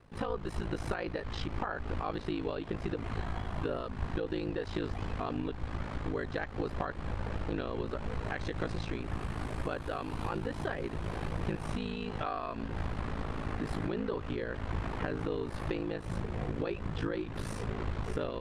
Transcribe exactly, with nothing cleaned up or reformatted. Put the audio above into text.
Tell this is the site that she parked. Obviously, well, you can see the the building that she was um, where Jack was parked. You know, was actually across the street. But um, on this side, you can see um, this window here has those famous white drapes. So